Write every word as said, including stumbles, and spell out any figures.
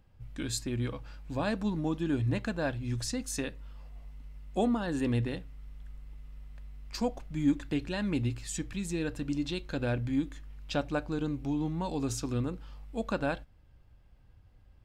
gösteriyor. Weibull modülü ne kadar yüksekse o malzemede çok büyük, beklenmedik, sürpriz yaratabilecek kadar büyük çatlakların bulunma olasılığının o kadar